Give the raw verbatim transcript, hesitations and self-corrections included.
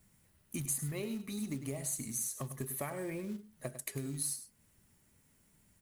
It may be the gases of the firing that cause